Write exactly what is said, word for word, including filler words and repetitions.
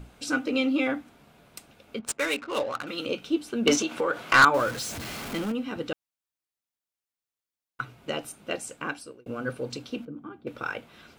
something in here. It's very cool. I mean, it keeps them busy for hours. And when you have a dog, that's that's absolutely wonderful to keep them occupied.